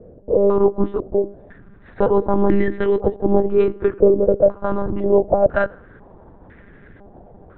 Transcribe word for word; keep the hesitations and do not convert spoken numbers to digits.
रोखू शकतो. सर्वसामान्य सर्व कस्टमर हे पेट्रोल भरत असताना व्हिडिओ पाहतात.